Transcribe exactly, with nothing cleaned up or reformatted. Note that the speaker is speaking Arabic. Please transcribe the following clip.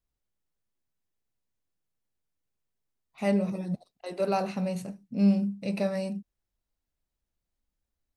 حلو حلو، ده هيدل على حماسة. امم ايه كمان؟